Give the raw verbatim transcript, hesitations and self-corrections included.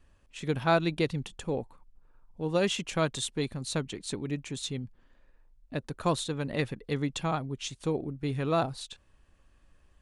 She could hardly get him to talk, although she tried to speak on subjects that would interest him at the cost of an effort every time which she thought would be her last.